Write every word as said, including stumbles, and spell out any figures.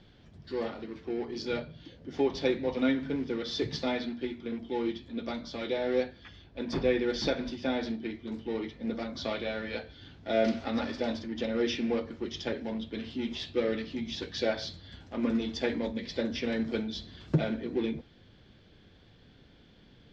draw out of the report is that before Tate Modern opened, there were six thousand people employed in the Bankside area, and today there are seventy thousand people employed in the Bankside area, um, and that is down to the regeneration work, of which Tate Modern's been a huge spur and a huge success. And when the Tate Modern extension opens, um, it will